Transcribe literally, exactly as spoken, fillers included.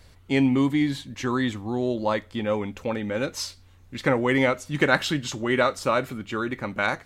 in movies, juries rule like, you know, in twenty minutes. You're just kind of waiting out. You can actually just wait outside for the jury to come back.